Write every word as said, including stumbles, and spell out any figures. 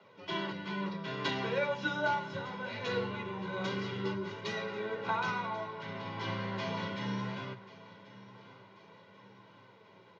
There's a lifetime ahead we don't have to figure out.